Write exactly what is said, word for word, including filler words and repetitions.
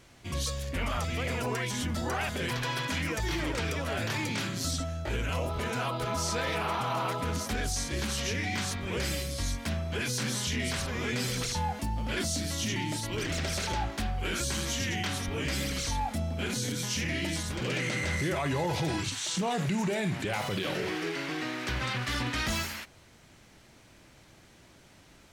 Am I thinking way too graphic? Do you feel ill at ease? Then open up and say ah, cause this is Cheese Please. This is Cheese Please. This is Cheese Please. This is Cheese Please. This is Cheese Please. Here are your hosts, Snarf Dude and Daffodil.